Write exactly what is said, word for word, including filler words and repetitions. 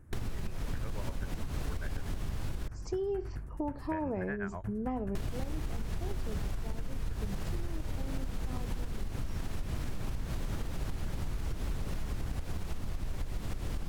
Steve Porcaro has never replaced and also decided to continue playing Star Wars.